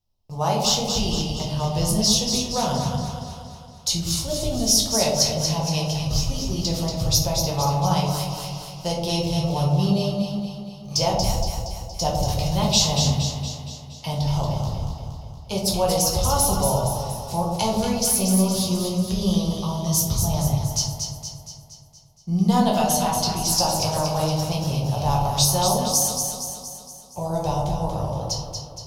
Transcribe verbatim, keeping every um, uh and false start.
life should be and how business should be run, to flipping the script and having a completely different perspective on life that gave him more meaning, depth, depth of connection, and hope. It's what is possible for every single human being on this planet. None of us have to be stuck in our way of thinking about ourselves or about the world.